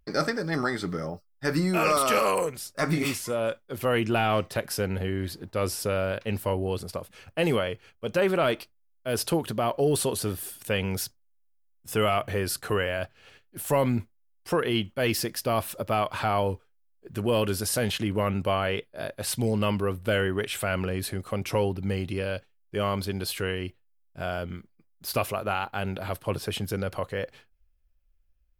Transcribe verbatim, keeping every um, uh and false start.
I think that name rings a bell. Have you, Alex uh, Jones? Have you? He's uh, a very loud Texan who does uh, InfoWars and stuff. Anyway, but David Icke has talked about all sorts of things throughout his career, from pretty basic stuff about how the world is essentially run by a small number of very rich families who control the media, the arms industry, um, stuff like that, and have politicians in their pocket.